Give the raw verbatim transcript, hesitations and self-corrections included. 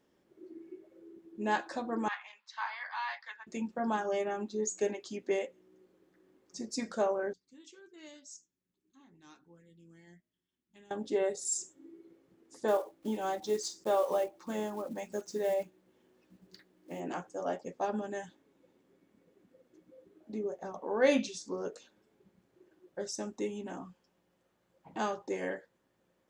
not cover my entire eye, because I think for my lid I'm just going to keep it to two colors. The truth is, I'm not going anywhere, and I'm just felt, you know, I just felt like playing with makeup today, and I feel like if I'm going to do an outrageous look or something, you know, out there,